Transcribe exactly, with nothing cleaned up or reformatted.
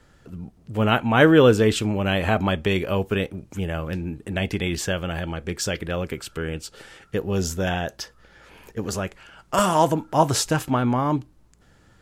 When I my realization when I had my big opening, you know, in, in nineteen eighty-seven, I had my big psychedelic experience. It was that it was like, oh, all the all the stuff my mom